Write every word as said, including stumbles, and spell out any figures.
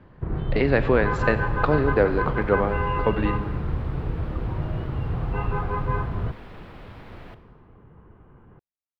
Ace iPhone and Sen. Cause you know there was a Korean drama, Goblin.